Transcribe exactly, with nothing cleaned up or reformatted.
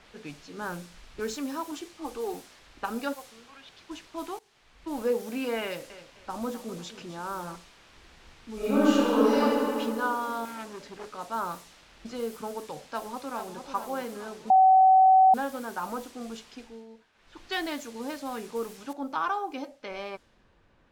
수도 있지만 열심히 하고 싶어도 남겨서 공부를 시키고 싶어도 또 왜 우리의 나머지 공부 시키냐 뭐 이런 식으로 해가지고 비난을 들을까봐 이제 그런 것도 없다고 하더라고. 근데 과거에는 그날 그날 나머지 공부 시키고 숙제 내주고 해서 이거를 무조건 따라오게 했대.